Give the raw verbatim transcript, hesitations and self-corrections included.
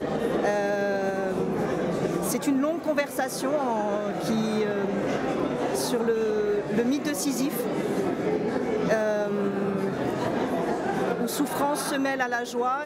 Euh, c'est une longue conversation en, qui, euh, sur le, le mythe de Sisyphe, euh, où souffrance se mêle à la joie.